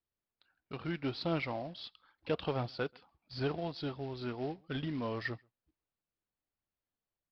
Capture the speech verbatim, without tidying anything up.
Rue de Saint-Gence, quatre-vingt-sept, zéro zéro zéro Limoges